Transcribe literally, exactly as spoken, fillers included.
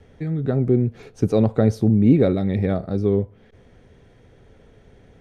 gegangen bin, ist jetzt auch noch gar nicht so mega lange her. Also